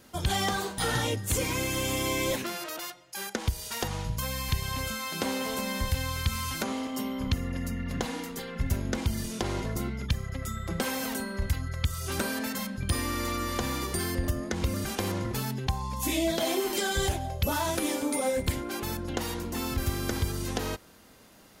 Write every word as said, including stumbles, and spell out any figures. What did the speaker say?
Feeling good while you work.